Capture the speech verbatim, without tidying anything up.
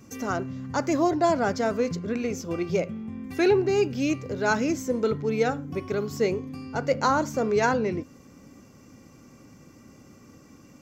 ਸਥਾਨ ਅਤੇ ਹੋਰਨਾਂ ਰਾਜਾਂ ਵਿੱਚ ਰਿਲੀਜ਼ ਹੋ ਰਹੀ ਹੈ। ਫਿਲਮ ਦੇ ਗੀਤ ਰਾਹੀ ਸਿੰਬਲਪੁਰੀਆ, ਵਿਕਰਮ ਸਿੰਘ ਅਤੇ ਆਰ ਸਮਿਆਲ ਨੇ ਲਿਖੇ।